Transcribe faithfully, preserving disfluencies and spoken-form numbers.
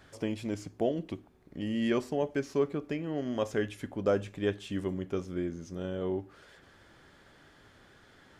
bastante nesse ponto. E eu sou uma pessoa que eu tenho uma certa dificuldade criativa muitas vezes, né? Eu